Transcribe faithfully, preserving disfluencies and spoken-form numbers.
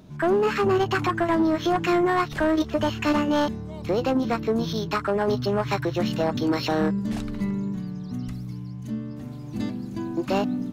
こんな離れたところに牛を飼うのは非効率ですからね。ついでに雑に引いたこの道も削除しておきましょう。で、